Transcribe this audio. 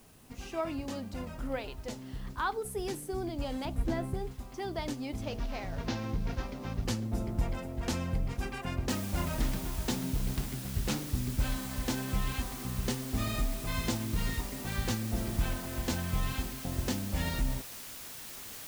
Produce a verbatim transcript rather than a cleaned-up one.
I'm sure you will do great. I will see you soon in your next lesson. Till then, you take care.